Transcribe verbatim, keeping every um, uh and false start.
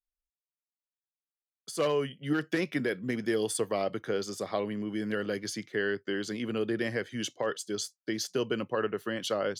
So you're thinking that maybe they'll survive because it's a Halloween movie and they're legacy characters, and even though they didn't have huge parts, they've s they've still been a part of the franchise.